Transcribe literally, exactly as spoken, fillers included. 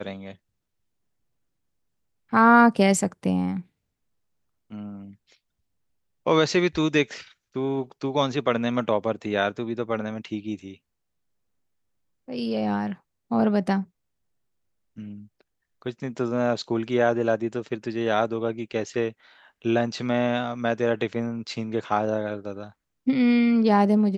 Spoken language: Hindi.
करेंगे। हाँ, कह सकते हैं। हम्म। और वैसे भी तू देख, तू तू कौन सी पढ़ने में टॉपर थी यार, तू भी तो पढ़ने में ठीक ही थी। सही है यार। और बता। हम्म। कुछ नहीं, तूने स्कूल की याद दिला दी तो फिर तुझे याद होगा कि कैसे लंच में मैं तेरा टिफिन छीन के खा जा करता था। हम्म, याद है मुझे।